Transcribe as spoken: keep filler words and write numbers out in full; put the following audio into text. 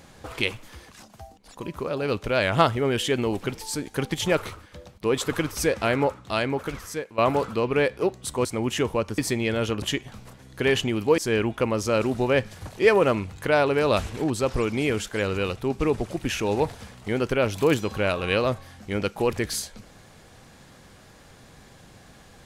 Okej. Koliko ovaj level traje? Aha, imam još jednu ovu krtičnjak. Dođite krtice, ajmo, ajmo krtice, vamo, dobro je. Up, skoro se naučio hvatati se, nije nažalost krešni u dvojice rukama za rubove. I evo nam kraja levela. U, zapravo nije još kraja levela. Tu prvo pokupiš ovo i onda trebaš doći do kraja levela i onda Cortex